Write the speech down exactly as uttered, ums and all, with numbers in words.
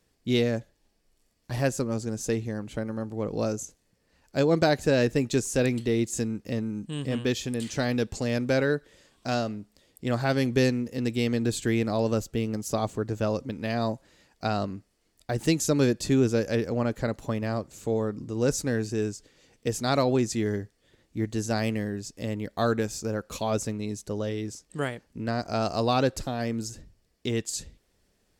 Yeah. I had something I was going to say here. I'm trying to remember what it was. I went back to, I think, just setting dates and, and mm-hmm. ambition and trying to plan better. Um, you know, having been in the game industry and all of us being in software development now, um, I think some of it, too, is I, I want to kind of point out for the listeners is it's not always your your designers and your artists that are causing these delays. Right. Not uh, a lot of times it's